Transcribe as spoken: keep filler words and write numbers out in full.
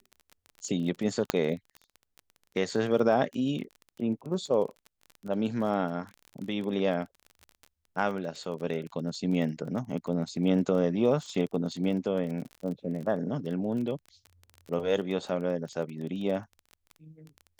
Sí, yo pienso que eso es verdad y incluso la misma Biblia habla sobre el conocimiento, ¿no? El conocimiento de Dios y el conocimiento en, en general, ¿no? Del mundo. Proverbios habla de la sabiduría,